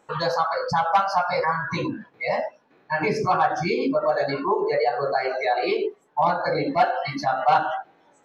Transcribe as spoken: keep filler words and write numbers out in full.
sudah sampai cabang sampai ranting, ya. Nanti setelah haji, Bapak dan Ibu menjadi anggota I T I, mohon terlibat di cabang